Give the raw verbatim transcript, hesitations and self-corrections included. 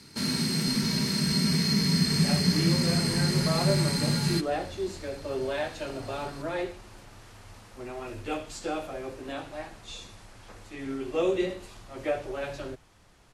Got the wheel down here on the bottom. I've got two latches. Got the latch on the bottom right. When I want to dump stuff, I open that latch. To load it, I've got the latch on the